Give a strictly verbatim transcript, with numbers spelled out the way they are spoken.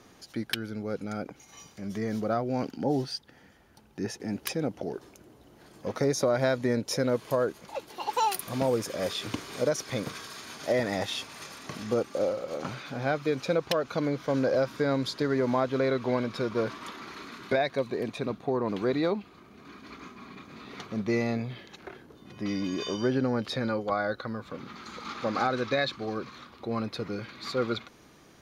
speakers and whatnot. And then what I want most, this antenna port. Okay, so I have the antenna part. I'm always ashy. Oh, that's paint and ash. But uh, I have the antenna part coming from the F M stereo modulator going into the back of the antenna port on the radio. And then the original antenna wire coming from from out of the dashboard going into the service